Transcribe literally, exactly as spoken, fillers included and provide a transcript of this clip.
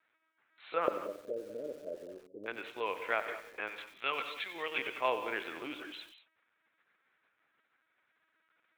Sun started monetizing this tremendous flow of traffic, and though it's too early to call winners and losers,